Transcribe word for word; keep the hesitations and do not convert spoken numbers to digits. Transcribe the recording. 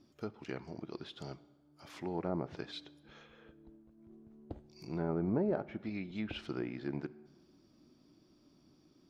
Purple gem, what have we got this time? A flawed amethyst. Now there may actually be a use for these in the